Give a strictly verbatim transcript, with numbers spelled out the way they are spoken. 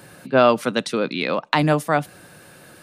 go for the two of you. I know for a